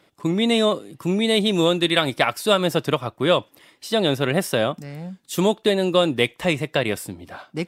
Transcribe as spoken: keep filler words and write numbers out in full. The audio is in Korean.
국민의, 국민의힘 의원들이랑 이렇게 악수하면서 들어갔고요. 시정연설을 했어요. 네. 주목되는 건 넥타이 색깔이었습니다. 넥,